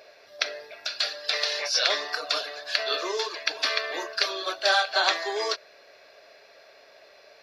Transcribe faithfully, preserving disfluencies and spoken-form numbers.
Saan ka man naroroon, huwag kang matatakot.